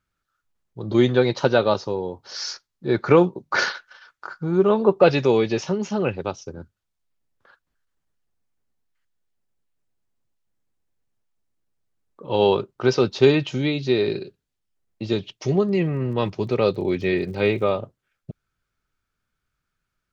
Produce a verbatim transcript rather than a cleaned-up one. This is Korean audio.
뭐 노인정에 찾아가서 예, 그런 그런 것까지도 이제 상상을 해봤어요. 어 그래서 제 주위에 이제 이제 부모님만 보더라도 이제 나이가